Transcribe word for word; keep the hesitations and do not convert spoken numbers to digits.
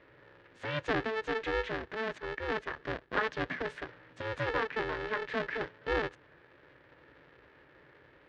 所以这边竞争者都会从各个角度挖掘特色，尽最大可能让做客